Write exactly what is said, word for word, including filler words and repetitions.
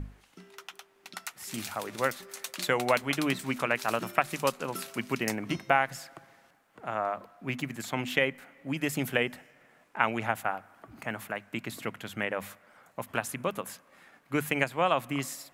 see how it works. So what we do is we collect a lot of plastic bottles, we put it in big bags, uh, we give it some shape, we disinflate, and we have a kind of like big structures made of, of plastic bottles. Good thing as well of these